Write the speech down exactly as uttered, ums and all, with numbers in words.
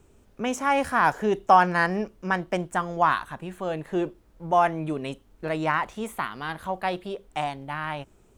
ไม่ใช่ค่ะคือตอนนั้นมันเป็นจังหวะค่ะพี่เฟิร์นคือบอลอยู่ในระยะที่สามารถเข้าใกล้พี่แอนได้